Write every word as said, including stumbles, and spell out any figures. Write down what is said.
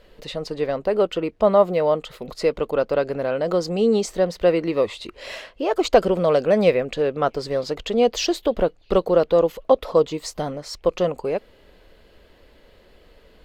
dwa tysiące dziewiątego, czyli ponownie łączy funkcję prokuratora generalnego z ministrem sprawiedliwości. I jakoś tak równolegle, nie wiem, czy ma to związek, czy nie, trzystu pro- prokuratorów odchodzi w stan spoczynku. Jak